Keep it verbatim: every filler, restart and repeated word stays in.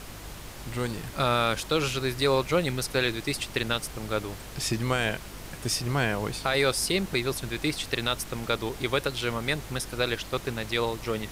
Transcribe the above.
Джонни. А, что же ты сделал, Джонни? Мы сказали в две тысячи тринадцатом году. Седьмая. Это седьмая ось. ай о эс семь появился в две тысячи тринадцатом году. И в этот же момент мы сказали, что ты наделал, Джонни.